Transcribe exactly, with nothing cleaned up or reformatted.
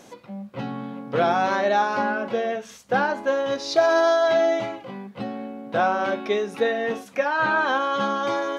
Bright are the stars that shine, dark is the sky.